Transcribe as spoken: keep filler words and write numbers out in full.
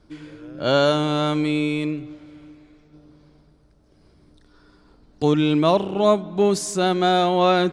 آمين. قل من رب السماوات